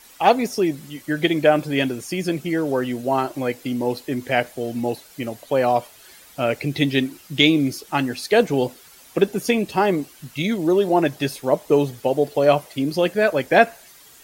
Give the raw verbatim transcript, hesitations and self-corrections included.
obviously you're getting down to the end of the season here where you want like the most impactful, most, you know, playoff uh, contingent games on your schedule. But at the same time, do you really want to disrupt those bubble playoff teams like that? Like that,